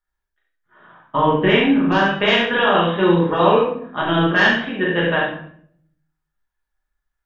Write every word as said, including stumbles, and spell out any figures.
El tren va perdre el seu rol en el trànsit de Tepè.